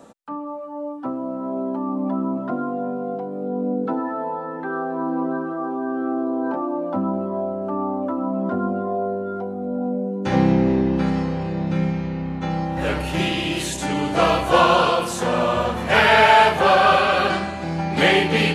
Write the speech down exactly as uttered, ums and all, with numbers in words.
keys to the vaults of heaven may be